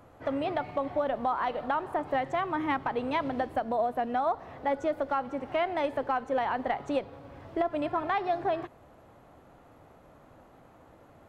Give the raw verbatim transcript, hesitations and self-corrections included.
ตมีดับปงปัวดับบไอกับดอมศาสตราจารย์มหาปริญญาบัณฑิตสบโอซาโนได้เชียร์สกอร์วิจิตรเกนในสกอร์วิจิตรอันตรจิตเลือกปีนี้พังได้ยังเคย